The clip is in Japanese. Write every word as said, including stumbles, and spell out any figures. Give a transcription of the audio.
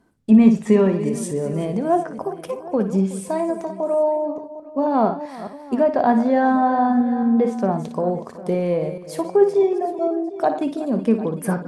イメージ強いですよね。でもなんかこう結構実際のところは意外とアジアンレストランとか多くて、食事の文化的には結構ざっ